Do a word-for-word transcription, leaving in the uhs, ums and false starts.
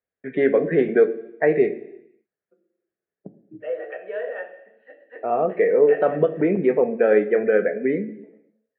người kia vẫn thiền được, hay thiệt. Đây là cảnh giới anh. Đó, kiểu tâm bất biến giữa vòng đời, dòng đời bạn biến.